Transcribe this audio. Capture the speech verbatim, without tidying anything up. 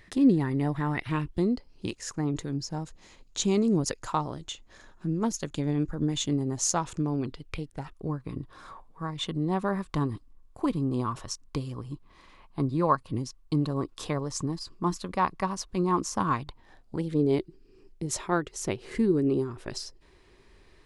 "Guinea, I know how it happened," he exclaimed to himself. "Channing was at college. I must have given him permission in a soft moment to take that organ, or I should never have done it, quitting the office daily. And York, in his indolent carelessness, must have got gossiping outside, leaving it is hard to say who in the office.